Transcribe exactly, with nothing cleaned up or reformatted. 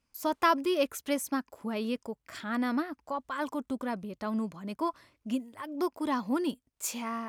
शताब्दी एक्सप्रेसमा खुवाइएको खानामा कपालको टुक्रा भेट्टाउनु भनेको घिनलाग्दो कुरा हो नि, छ्या।